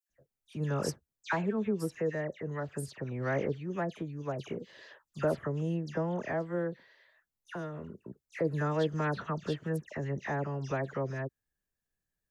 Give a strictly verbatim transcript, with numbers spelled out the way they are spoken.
You know, if, I hate when people say that in reference to me, right? If you like it, you like it. But for me, don't ever um, acknowledge my accomplishments and then add on Black Girl Magic.